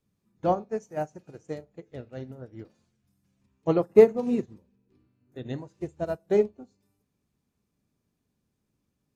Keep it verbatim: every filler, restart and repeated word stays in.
¿Dónde se hace presente el reino de Dios? O lo que es lo mismo, tenemos que estar atentos